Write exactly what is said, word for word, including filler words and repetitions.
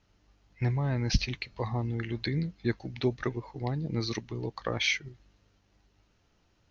Немає настільки поганої людини, яку б добре виховання не зробило кращою.